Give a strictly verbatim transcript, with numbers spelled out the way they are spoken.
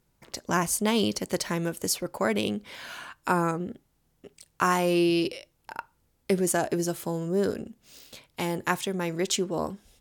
Last night, at the time of this recording, um, I it was a it was a full moon, and after my ritual,